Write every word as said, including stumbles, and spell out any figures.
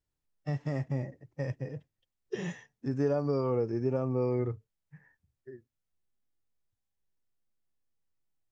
Estoy tirando duro, estoy tirando duro.